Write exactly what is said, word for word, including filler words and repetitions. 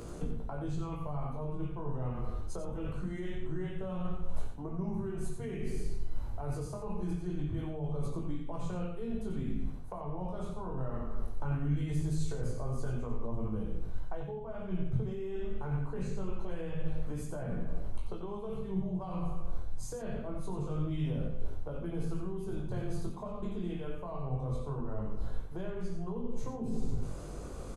additional facts onto the program so we can create greater maneuvering space. And so some of these daily paid workers could be ushered into the farm workers program and release the stress on central government. I hope I have been plain and crystal clear this time. So those of you who have said on social media that Minister Bruce intends to cut the Canadian Farm Workers program, there is no truth